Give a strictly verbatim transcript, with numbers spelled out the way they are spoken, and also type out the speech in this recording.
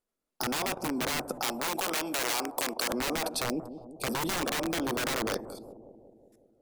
Anava timbrat amb un colom volant contornat d'argent que duia un ram de llibert al bec.